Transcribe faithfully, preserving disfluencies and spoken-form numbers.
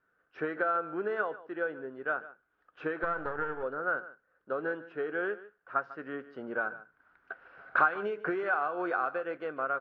죄가 문에 엎드려 있느니라. 죄가 너를 원하나 너는 죄를 다스릴지니라. 가인이 그의 아우 아벨에게 말하고